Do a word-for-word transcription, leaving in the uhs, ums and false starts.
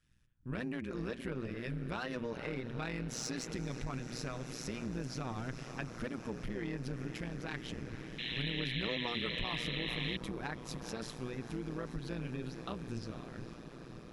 rendered literally invaluable aid by insisting upon himself seeing the Tsar at critical periods of the transaction, when it was no longer possible for me to act successfully through the representatives of the Tsar.